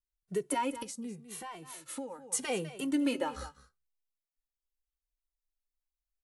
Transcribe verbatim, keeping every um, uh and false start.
De tijd is nu vijf voor twee in de middag.